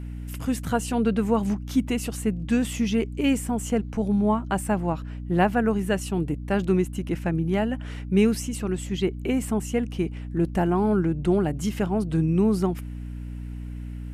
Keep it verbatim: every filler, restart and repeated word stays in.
Frustration de devoir vous quitter sur ces deux sujets essentiels pour moi, à savoir la valorisation des tâches domestiques et familiales, mais aussi sur le sujet essentiel qui est le talent, le don, la différence de nos enfants.